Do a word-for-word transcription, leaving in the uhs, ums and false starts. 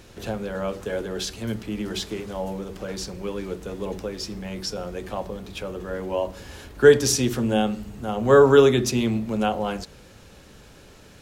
Every time they were out there, there was him and Petey were skating all over the place, and Willie with the little plays he makes, uh, they complement each other very well. Great to see from them. Um, we're a really good team when that line's